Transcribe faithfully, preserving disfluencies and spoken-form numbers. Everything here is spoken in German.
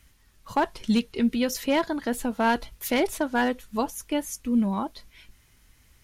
Rott liegt im Biosphärenreservat Pfälzerwald-Vosges du Nord.